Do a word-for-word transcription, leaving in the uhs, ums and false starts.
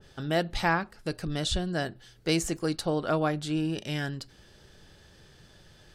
MedPAC, the commission that basically told O I G and